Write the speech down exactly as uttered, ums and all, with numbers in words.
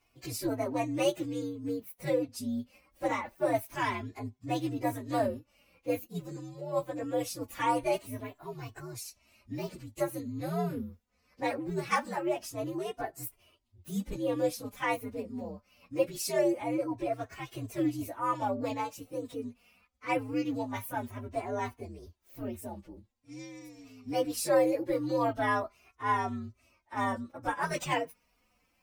making sure that when Megumi meets Toji for that first time, and Megumi doesn't know, there's even more of an emotional tie there, because I'm like, oh my gosh, Megumi doesn't know. Like, we will have that reaction anyway, but just deepen the emotional ties a bit more. Maybe show a little bit of a crack in Toji's armor when actually thinking, I really want my son to have a better life than me, for example. Maybe show a little bit more about um um about other characters.